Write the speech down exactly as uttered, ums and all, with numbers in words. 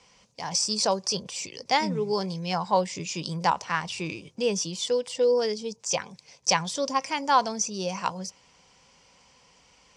呃吸收进去了。但是如果你没有后续去引导他去练习输出，或者去讲讲述他看到的东西也好，或是